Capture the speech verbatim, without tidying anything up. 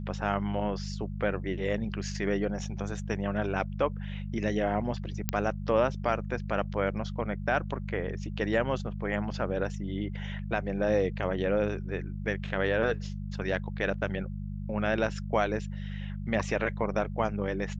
pasábamos súper bien, inclusive yo en ese entonces tenía una laptop y la llevábamos principal a todas partes para podernos conectar, porque si queríamos nos podíamos saber así también la de Caballero de, de, del Caballero del Zodiaco, que era también una de las cuales me hacía recordar cuando él